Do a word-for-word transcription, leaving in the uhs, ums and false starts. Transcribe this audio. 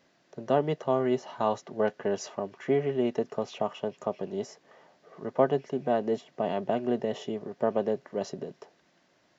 The dormitories housed workers from three related construction companies, reportedly managed by a Bangladeshi permanent resident.